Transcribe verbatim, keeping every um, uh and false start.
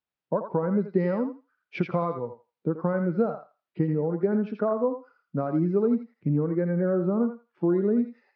Our crime is down. Chicago, their crime is up. Can you own a gun in Chicago? Not easily. Can you own a gun in Arizona? Freely.